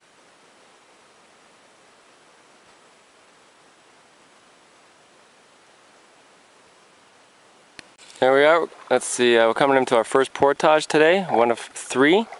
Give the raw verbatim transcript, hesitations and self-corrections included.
Here we are. Let's see, uh, we're coming into our first portage today, one of three.